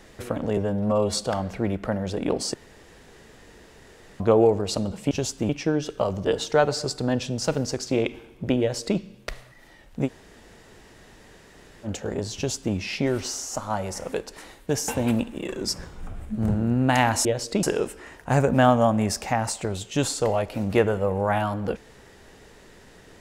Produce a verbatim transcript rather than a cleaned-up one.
differently than most um, three D printers that you'll see. Go over some of the features, the features of the Stratasys Dimension seven sixty-eight B S T. The printer is just the sheer size of it. This thing is massive. I have it mounted on these casters just so I can get it around the